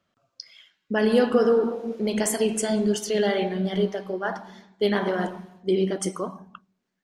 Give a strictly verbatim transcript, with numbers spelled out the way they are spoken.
Balioko du nekazaritza industrialaren oinarrietako bat dena debekatzeko?